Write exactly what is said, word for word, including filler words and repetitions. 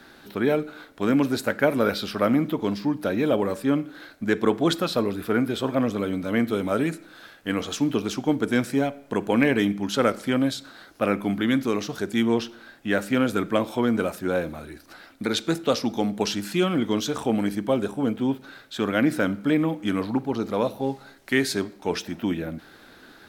sectorial podemos destacar la de asesoramiento, consulta y elaboración de propuestas a los diferentes órganos del Ayuntamiento de Madrid en los asuntos de su competencia, proponer e impulsar acciones para el cumplimiento de los objetivos y acciones del Plan Joven de la Ciudad de Madrid. Respecto a su composición, el Consejo Municipal de Juventud se organiza en pleno y en los grupos de trabajo que se constituyan.